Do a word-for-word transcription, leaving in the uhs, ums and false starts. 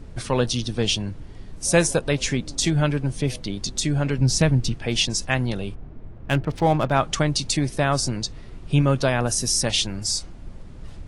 Nephrology Division says that they treat two hundred fifty to two hundred seventy patients annually and perform about twenty-two thousand hemodialysis sessions.